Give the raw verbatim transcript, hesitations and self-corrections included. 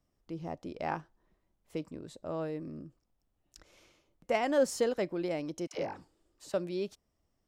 det her det er fake news. Og øhm, der er noget selvregulering i det der, som vi ikke